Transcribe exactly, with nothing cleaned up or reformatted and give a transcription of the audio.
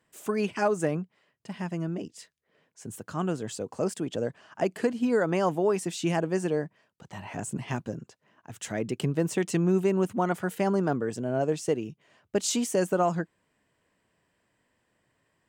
free housing to having a mate. Since the condos are so close to each other, I could hear a male voice if she had a visitor, but that hasn't happened. I've tried to convince her to move in with one of her family members in another city, but she says that all her